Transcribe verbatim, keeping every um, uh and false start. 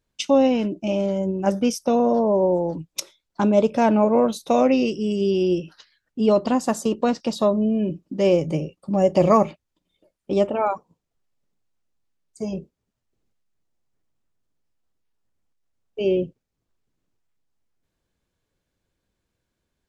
en, en- ¿has visto American Horror Story y, y otras así, pues, que son de, de, como de terror? Ella trabaja, sí, sí,